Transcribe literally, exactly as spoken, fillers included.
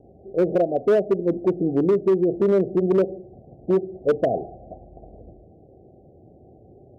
ως γραμματέας του Δημοτικού Συμβουλίου και διευθύνων σύμβουλος της ΕΤΑΛ.